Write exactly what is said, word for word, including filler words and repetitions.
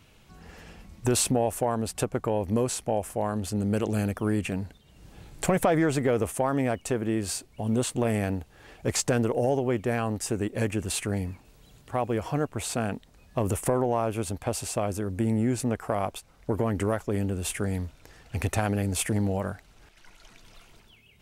This small farm is typical of most small farms in the Mid-Atlantic region. twenty-five years ago, the farming activities on this land extended all the way down to the edge of the stream. Probably one hundred percent of the fertilizers and pesticides that were being used in the crops were going directly into the stream and contaminating the stream water.